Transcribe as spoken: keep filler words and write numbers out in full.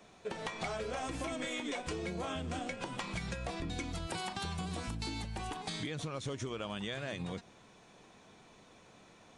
A la familia cubana. Bien, son las ocho de la mañana en nuestro